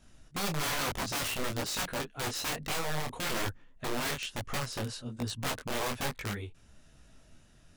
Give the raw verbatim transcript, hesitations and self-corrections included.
Being now in possession of the secret, I sat down in a corner and watched the process of this buck manufactory.